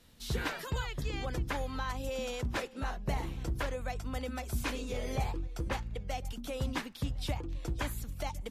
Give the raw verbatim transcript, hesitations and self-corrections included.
Come on, again. Wanna pull my hair, break my back. For the right money, might sit in your lap. Back to back, you can't even keep track. It's a fact.